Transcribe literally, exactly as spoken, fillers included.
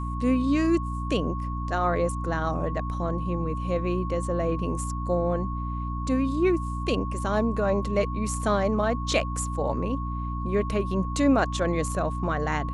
Do you think, Darius glowered upon him with heavy, desolating scorn, do you think as I'm going to let you sign my cheques for me? You're taking too much on yourself, my lad.